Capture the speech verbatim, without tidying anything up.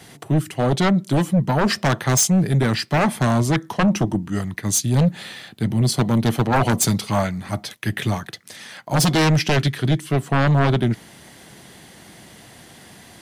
prüft heute, dürfen Bausparkassen in der Sparphase Kontogebühren kassieren? Der Bundesverband der Verbraucherzentralen hat geklagt. Außerdem stellt die Kreditreform heute den